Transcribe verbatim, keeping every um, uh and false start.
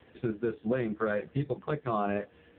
This is this link, right? People click on it,